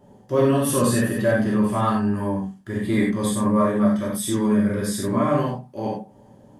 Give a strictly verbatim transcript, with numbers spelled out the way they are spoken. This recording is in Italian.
Poi non so se effettivamente lo fanno perché possono provare un'attrazione per l'essere umano o